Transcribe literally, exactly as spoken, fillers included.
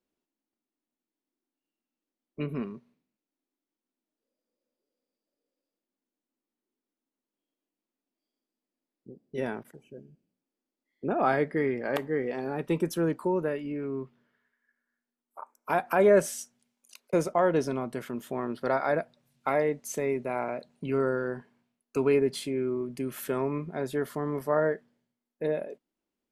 Mm-hmm. Yeah, for sure. No, I agree. I agree. And I think it's really cool that you, I, I guess, because art is in all different forms, but I, I, I'd say that your, the way that you do film as your form of art, uh,